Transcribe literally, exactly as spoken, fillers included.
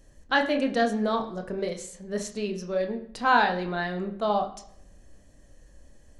I think it does not look amiss. The sleeves were entirely my own thought.